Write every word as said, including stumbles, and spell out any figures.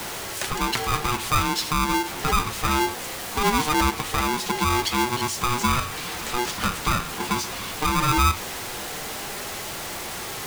About the proper friends for the proper friend. Always about the friends to go to and stuff like that. Because that's that because one of them